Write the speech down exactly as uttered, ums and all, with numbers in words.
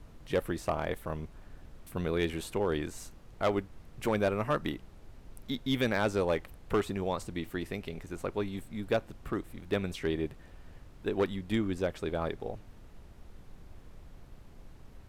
Jeffrey Sy from from Eliezer's stories, I would join that in a heartbeat, e- even as a like person who wants to be free thinking, because it's like, well, you've you've got the proof, you've demonstrated that what you do is actually valuable.